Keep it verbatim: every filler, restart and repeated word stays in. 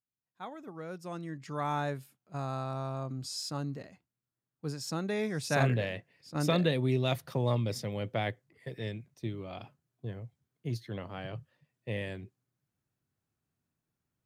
How were the roads on your drive um, Sunday? Was it Sunday or Saturday? Sunday. Sunday. Sunday we left Columbus and went back into uh, you know, Eastern Ohio, and